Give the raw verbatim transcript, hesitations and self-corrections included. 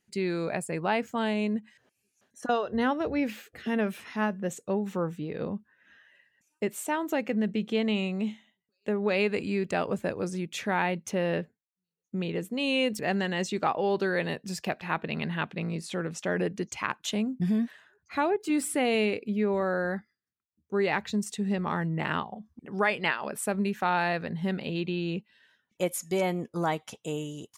do S A Lifeline. So now that we've kind of had this overview, it sounds like in the beginning, the way that you dealt with it was you tried to meet his needs. And then as you got older and it just kept happening and happening, you sort of started detaching. Mm-hmm. How would you say your reactions to him are now, right now at seventy-five and him eighty? It's been like a